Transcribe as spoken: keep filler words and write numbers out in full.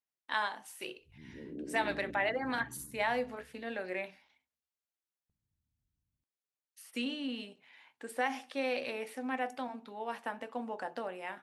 Ah, sí. O sea, me preparé demasiado y por fin lo logré. Sí, tú sabes que ese maratón tuvo bastante convocatoria.